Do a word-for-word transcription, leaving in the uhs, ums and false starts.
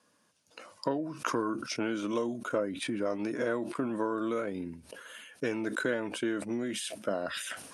Oldkirchen is located on the Alpenvorland in the county of Miesbach.